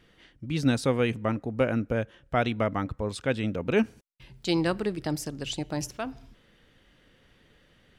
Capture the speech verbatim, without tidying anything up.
biznesowej w banku B N P Paribas Bank Polska. Dzień dobry. Dzień dobry, witam serdecznie Państwa.